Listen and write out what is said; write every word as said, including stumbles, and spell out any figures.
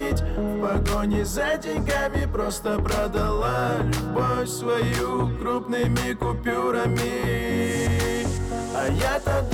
В погоне за деньгами просто продала любовь свою крупными купюрами. А я-то